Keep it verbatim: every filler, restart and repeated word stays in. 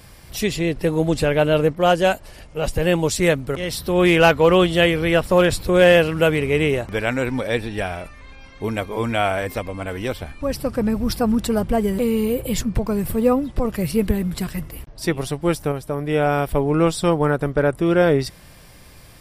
Sí, sí, tengo muchas ganas de playa, las tenemos siempre. Esto y La Coruña y Riazor, esto es una virguería. El verano es, es ya una, una etapa maravillosa. Puesto que me gusta mucho la playa, eh, es un poco de follón porque siempre hay mucha gente. Sí, por supuesto, está un día fabuloso, buena temperatura y...